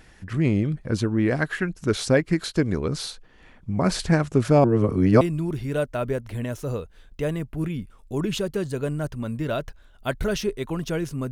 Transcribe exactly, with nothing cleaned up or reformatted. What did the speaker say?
dream, as a reaction to the psychic stimulus, must have the value of a नूर हिरा ताब्यात घेण्यासह त्याने पुरी, ओडिशाच्या जगन्नाथ मंदिरात अठराशे एकोणचाळीस मध्ये